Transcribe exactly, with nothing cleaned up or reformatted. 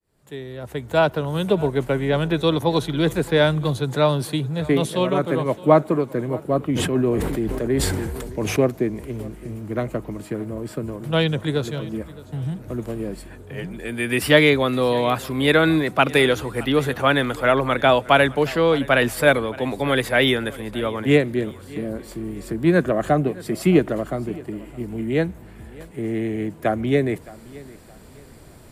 Afectada hasta el momento porque prácticamente todos los focos silvestres se han concentrado en cisnes, sí, no solo verdad, pero... tenemos cuatro, tenemos cuatro y solo este, tres, por suerte, en, en, en granjas comerciales. No, eso no. No hay una explicación. No, uh-huh. no lo podría decir. Eh, decía que cuando asumieron, parte de los objetivos estaban en mejorar los mercados para el pollo y para el cerdo. ¿Cómo, cómo les ha ido en definitiva con bien, eso? Bien, bien. Se, se viene trabajando, se sigue trabajando este, muy bien. Eh, también este,